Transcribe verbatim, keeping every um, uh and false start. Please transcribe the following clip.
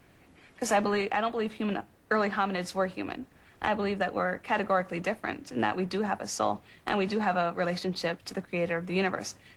Because I believe, I don't believe human, early hominids were human. I believe that we're categorically different and that we do have a soul and we do have a relationship to the creator of the universe.